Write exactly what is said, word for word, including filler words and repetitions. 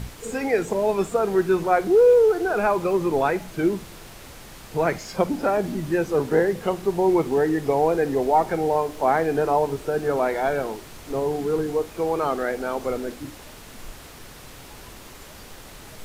sing it, so all of a sudden we're just like, woo, isn't that how it goes in life too? Like sometimes you just are very comfortable with where you're going and you're walking along fine, and then all of a sudden you're like, I don't know really what's going on right now, but I'm going to keep